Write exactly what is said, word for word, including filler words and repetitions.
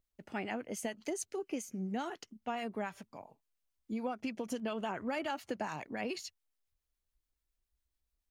to point out is that this book is not biographical. You want people to know that right off the bat, right?